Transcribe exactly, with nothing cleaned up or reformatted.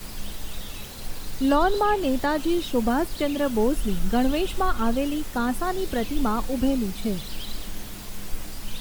લોનમાં નેતાજી સુભાષચંદ્ર બોઝની ગણવેશમાં આવેલી કાંસાની પ્રતિમા ઊભેલી છે.